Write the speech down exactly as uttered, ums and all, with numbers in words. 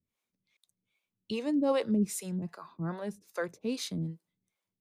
Even though it may seem like a harmless flirtation,